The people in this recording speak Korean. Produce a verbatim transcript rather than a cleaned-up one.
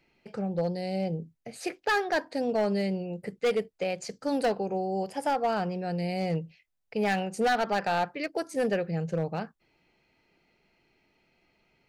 그럼 너는 식당 같은 거는 그때그때 즉흥적으로 찾아봐? 아니면은 그냥 지나가다가 필 꽂히는 대로 그냥 들어가?